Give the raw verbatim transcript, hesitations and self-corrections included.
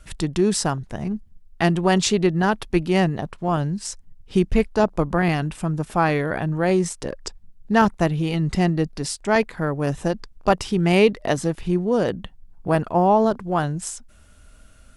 to do something, and when she did not begin at once, he picked up a brand from the fire and raised it. Not that he intended to strike her with it, but he made as if he would, when all at once